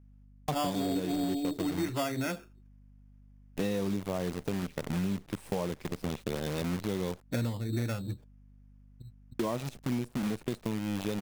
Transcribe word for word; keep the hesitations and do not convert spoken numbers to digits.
Ah, o, o Levi, né? É, o Levi, exatamente, cara. Muito foda aquele personagem, cara. É muito legal. É, não, ele é irado. Eu acho que, tipo, nessa questão de,